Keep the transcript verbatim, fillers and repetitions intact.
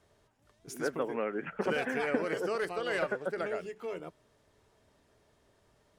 Este Sporting... Fuori, fuori, fuori storia, storia, legato, México en